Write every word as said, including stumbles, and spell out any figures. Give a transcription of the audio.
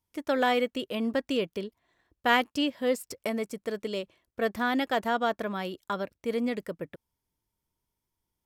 ആയിരത്തിതൊള്ളായിരത്തിഎൺപത്തിഎട്ടിൽ പാറ്റി Hearst എന്ന ചിത്രത്തിലെ പ്രധാന കഥാപാത്രമായി അവർ തിരഞ്ഞെടുക്കപ്പെട്ടു.